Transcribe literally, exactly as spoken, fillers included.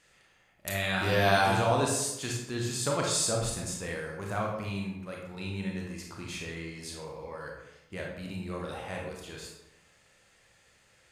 And yeah. there's all this, just there's just so much substance there without being like leaning into these cliches or, or yeah, beating you over the head with just